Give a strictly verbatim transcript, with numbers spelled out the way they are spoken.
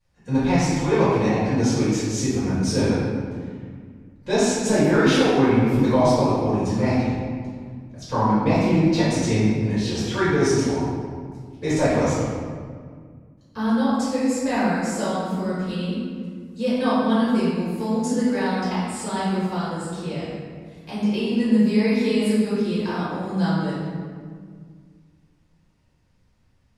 In the passage we're looking at in this week's seven hundred sermon, this is a very short reading from the Gospel according to Matthew. It's from Matthew chapter ten, and it's just three verses long. Let's take a listen. Are not two sparrows sold for a penny? Yet not one of them will fall to the ground outside your Father's care. And even the very hairs of your head are all numbered.